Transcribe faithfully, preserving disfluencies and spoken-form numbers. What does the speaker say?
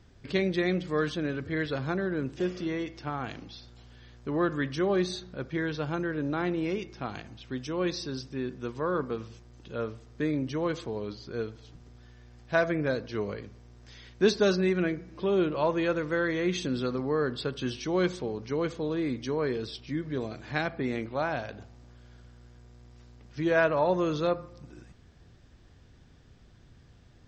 The King James Version, it appears one hundred fifty-eight times. The word rejoice appears one hundred ninety-eight times. Rejoice is the, the verb of, of being joyful, of, of having that joy. This doesn't even include all the other variations of the word, such as joyful, joyfully, joyous, jubilant, happy, and glad. If you add all those up,